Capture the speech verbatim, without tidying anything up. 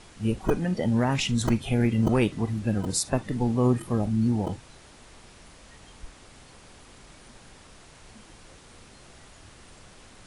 The equipment and rations we carried in weight would have been a respectable load for a mule.